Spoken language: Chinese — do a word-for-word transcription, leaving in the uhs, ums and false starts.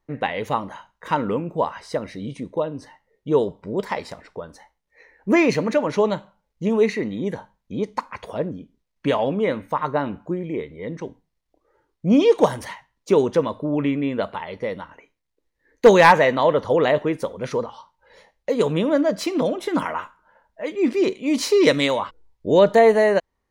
摆放的看轮廓啊，像是一具棺材，又不太像是棺材。为什么这么说呢？因为是泥的，一大团泥，表面发干龟裂严重，泥棺材就这么孤零零的摆在那里。豆芽仔挠着头来回走着说道：有铭文的青铜去哪儿了？玉璧玉器也没有啊。我呆呆的